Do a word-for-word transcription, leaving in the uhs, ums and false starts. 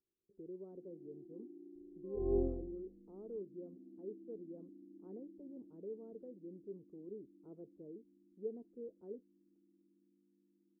பெறுவார்கள் என்றும், தீர்க்க ஆயுள், ஆரோக்கியம், ஐஸ்வர்யம் அனைத்தையும் அடைவார்கள் என்றும் கூறி அவற்றை எனக்கு அளி